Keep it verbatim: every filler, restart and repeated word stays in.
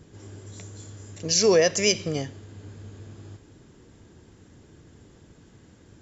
джой ответь мне